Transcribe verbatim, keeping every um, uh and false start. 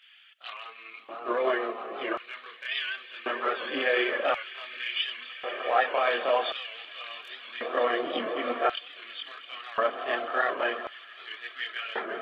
um, growing, you know, number of bands and number of C A uh, combinations. Wi-Fi is also uh, growing even faster than the smartphone R F ten currently.